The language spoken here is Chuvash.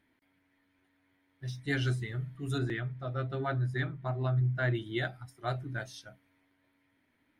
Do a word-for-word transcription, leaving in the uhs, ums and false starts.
Ӗҫтешӗсем, тусӗсем тата тӑванӗсем парламентарие асра тытаҫҫӗ.